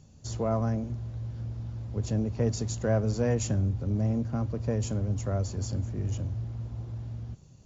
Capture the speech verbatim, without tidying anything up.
Swelling, which indicates extravasation, the main complication of intraosseous infusion.